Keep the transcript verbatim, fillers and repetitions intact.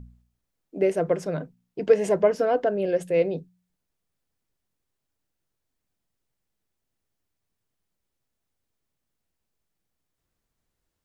de esa persona. Y pues esa persona también lo esté de mí.